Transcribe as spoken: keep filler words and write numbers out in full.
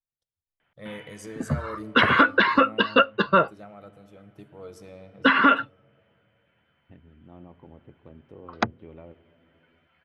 Eh, ese sabor interno no, no te llama la atención, tipo ese, ese gusto. No, no, como te cuento, yo la verdad